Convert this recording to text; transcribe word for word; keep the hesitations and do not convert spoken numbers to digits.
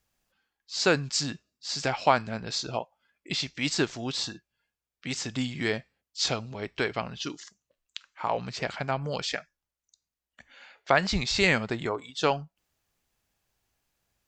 甚至是在患难的时候一起彼此扶持，彼此立约，成为对方的祝福。好，我们一起来看到默想，反省现有的友谊中